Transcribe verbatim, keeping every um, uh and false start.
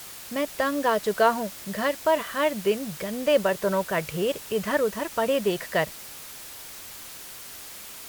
मैं तंग आ चुका हूँ घर पर हर दिन गंदे बर्तनों का ढेर इधर उधर पड़े देखकर।